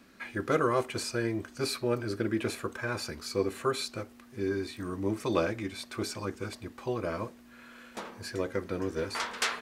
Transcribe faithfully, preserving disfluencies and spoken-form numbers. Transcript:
you're better off just saying this one is going to be just for passing. So the first step is you remove the leg, you just twist it like this and you pull it out. You see, like I've done with this.